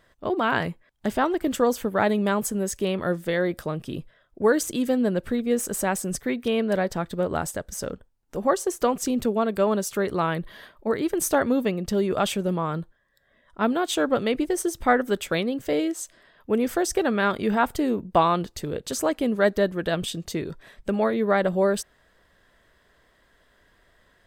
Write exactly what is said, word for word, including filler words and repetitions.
Oh my! I found the controls for riding mounts in this game are very clunky. Worse even than the previous Assassin's Creed game that I talked about last episode. The horses don't seem to want to go in a straight line, or even start moving until you usher them on. I'm not sure, but maybe this is part of the training phase? When you first get a mount, you have to bond to it, just like in Red Dead Redemption two. The more you ride a horse,